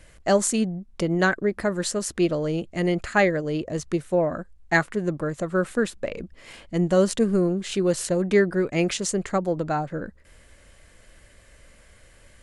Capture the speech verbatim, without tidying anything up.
Elsie did not recover so speedily and entirely as before after the birth of her first babe, and those to whom she was so dear grew anxious and troubled about her.